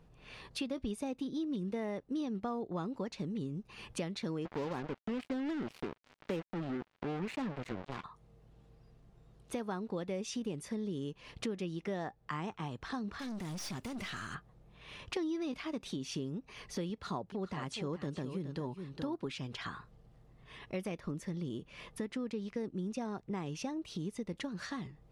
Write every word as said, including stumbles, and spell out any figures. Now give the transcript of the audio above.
取得比赛第一名的面包王国臣民将成为国王的贴身卫士，被赋予无上的荣耀。在王国的西点村里住着一个矮矮胖胖的小蛋挞，正因为他的体型，所以跑步、打球等等运动都不擅长。而在同村里则住着一个名叫奶香蹄子的壮汉，